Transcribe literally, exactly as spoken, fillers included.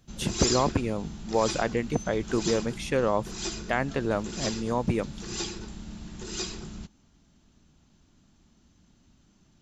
Tylopium was identified to be a mixture of tantalum and niobium.